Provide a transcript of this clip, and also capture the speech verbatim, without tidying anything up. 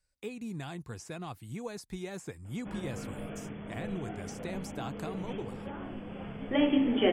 eighty-nine percent off U S P S and U P S rates. And with the Stamps dot com mobile app. Ladies and gentlemen.